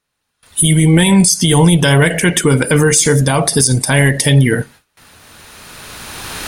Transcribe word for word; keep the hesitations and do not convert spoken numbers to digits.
He remains the only director to have ever served out his entire tenure.